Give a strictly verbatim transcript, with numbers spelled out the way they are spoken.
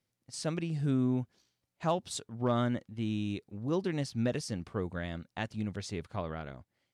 somebody who helps run the Wilderness Medicine program at the University of Colorado.